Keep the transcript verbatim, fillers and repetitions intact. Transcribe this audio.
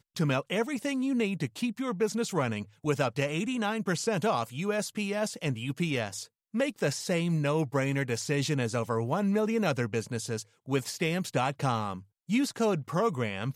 to mail everything you need to keep your business running with up to eighty-nine percent off U S P S and U P S. Make the same no-brainer decision as over one million other businesses with Stamps dot com. Use code PROGRAM